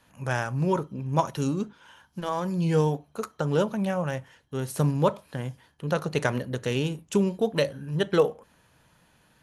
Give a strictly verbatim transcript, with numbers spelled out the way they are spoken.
và mua được mọi thứ nó nhiều các tầng lớp khác nhau này, rồi sầm uất này, chúng ta có thể cảm nhận được cái Trung Quốc đệ nhất lộ